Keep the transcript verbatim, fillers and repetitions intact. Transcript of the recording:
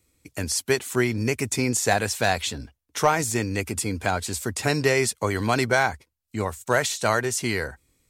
and spit-free nicotine satisfaction. Try Zyn nicotine pouches for ten days or your money back. Your fresh start is here.